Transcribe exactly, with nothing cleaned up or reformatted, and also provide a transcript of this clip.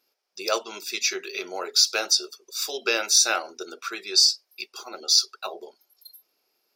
The album featured a more expansive, full-band sound than the previous eponymous album.